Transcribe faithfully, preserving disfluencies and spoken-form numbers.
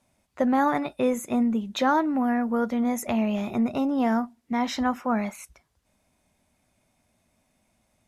The mountain is in the John Muir Wilderness Area in the Inyo National Forest.